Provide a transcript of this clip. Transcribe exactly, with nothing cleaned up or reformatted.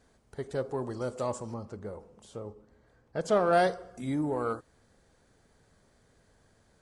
Picked up where we left off a month ago. So that's all right. You are